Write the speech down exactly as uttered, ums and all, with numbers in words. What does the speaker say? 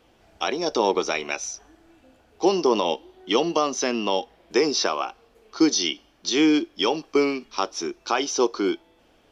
ありがとうございます。今度のよんばん線の電車はくじじゅうよんぷん発快速。